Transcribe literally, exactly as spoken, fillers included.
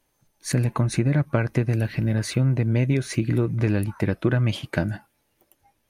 Se le considera parte de la generación de medio siglo de la literatura mexicana.